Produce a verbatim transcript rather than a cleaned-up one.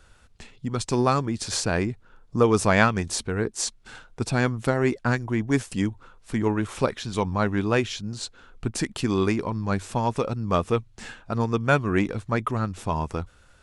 You must allow me to say, low as I am in spirits, that I am very angry with you for your reflections on my relations, particularly on my father and mother, and on the memory of my grandfather.